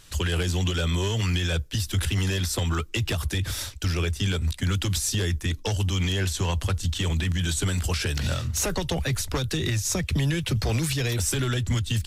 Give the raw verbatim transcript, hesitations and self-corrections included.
Entre les raisons de la mort, mais la piste criminelle semble écartée. Toujours est-il qu'une autopsie a été ordonnée. Elle sera pratiquée en début de semaine prochaine. cinquante ans exploités et cinq minutes pour nous virer. C'est le leitmotiv